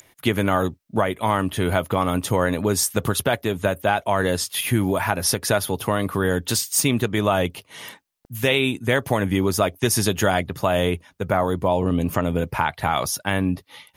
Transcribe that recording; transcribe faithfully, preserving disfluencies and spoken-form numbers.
given our right arm to have gone on tour. And it was the perspective that that artist who had a successful touring career just seemed to be like, they, their point of view was like, this is a drag to play the Bowery Ballroom in front of a packed house. And